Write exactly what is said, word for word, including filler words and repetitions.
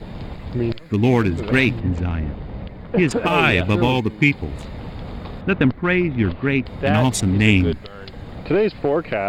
The Lord is great in Zion. He is high above all the peoples. Let them praise your great and awesome name. Today's forecast